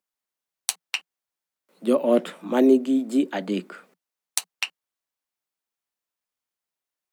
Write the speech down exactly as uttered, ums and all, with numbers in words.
Joot ma nigi ji adek